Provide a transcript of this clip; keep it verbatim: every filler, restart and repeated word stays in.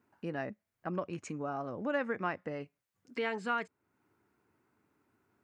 you know, I'm not eating well or whatever it might be. The anxiety.